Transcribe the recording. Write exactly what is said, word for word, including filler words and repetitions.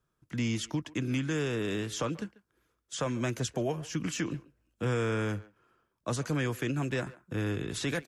blive skudt en lille sonde, som man kan spore cykeltyven. Øh, og så kan man jo finde ham der. Øh, sikkert